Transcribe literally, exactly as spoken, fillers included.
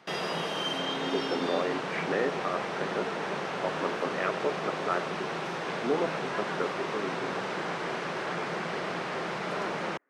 Mit der neuen Schnellfahrstrecke braucht man von Erfurt nach Leipzig nur noch etwa vierzig Minuten.